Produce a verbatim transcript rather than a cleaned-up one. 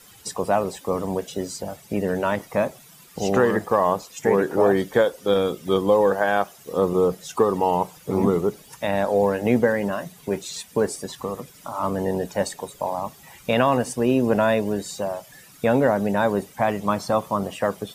This goes out of the scrotum, which is uh, either a knife cut. Straight across, straight where, across. Where you cut the, the lower half of the scrotum off and mm-hmm. remove it. Uh, or a Newberry knife, which splits the scrotum, um, and then the testicles fall out. And honestly, when I was uh, younger, I mean, I was prided myself on the sharpest